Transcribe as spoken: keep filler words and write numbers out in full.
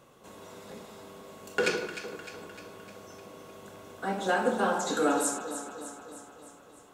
I plan the path to grass.